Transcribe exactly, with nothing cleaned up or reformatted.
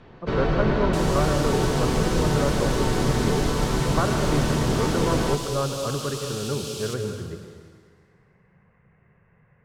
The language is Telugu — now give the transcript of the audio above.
ప్రపంచ విమానంలో పంతొమ్మిది వందల తొంభై తొమ్మిదిలో భారతదేశం రెండవ పోఖ్రాన్ అణు పరీక్షలను నిర్వహించింది.